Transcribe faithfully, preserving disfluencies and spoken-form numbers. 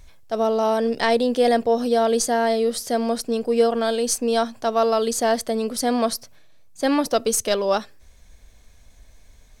tavallaan äidinkielen pohjaa lisää ja just semmoista niin kuin journalismia tavallaan lisää sitä niin kuin semmoista, semmoista opiskelua.